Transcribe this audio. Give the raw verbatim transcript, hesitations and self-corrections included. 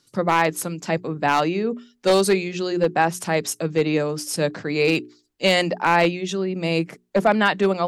provide some type of value, those are usually the best types of videos to create. And I usually make, if I'm not doing a